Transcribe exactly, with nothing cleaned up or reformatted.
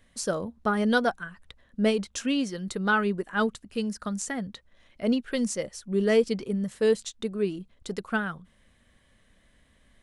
So, by another act, made treason to marry without the king's consent any princess related in the first degree to the crown.